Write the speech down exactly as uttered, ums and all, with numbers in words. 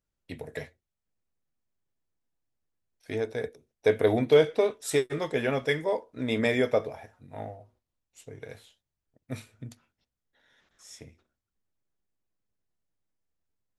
¿Y por qué? Fíjate, te pregunto esto siendo que yo no tengo ni medio tatuaje. No soy de eso. Sí.